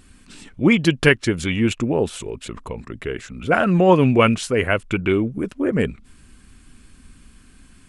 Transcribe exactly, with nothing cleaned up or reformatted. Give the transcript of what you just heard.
We detectives are used to all sorts of complications, and more than once they have to do with women.